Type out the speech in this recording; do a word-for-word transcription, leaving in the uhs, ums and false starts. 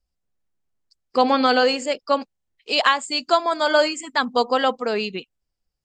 Como no lo dice, com- y así como no lo dice, tampoco lo prohíbe.